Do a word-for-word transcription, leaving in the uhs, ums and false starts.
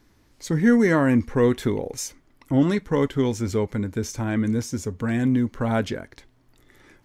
So here we are in Pro Tools. Only Pro Tools is open at this time, and this is a brand new project.